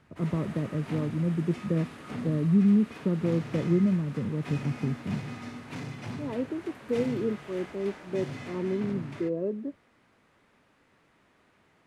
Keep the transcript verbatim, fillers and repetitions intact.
about that as well, you know, because the, the unique struggles that women migrant workers are facing. Yeah, I think it's very important that um, we build